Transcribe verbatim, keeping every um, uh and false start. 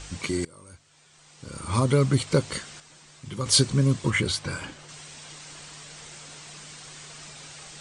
díky, ale hádal bych tak dvacet minut po šesté.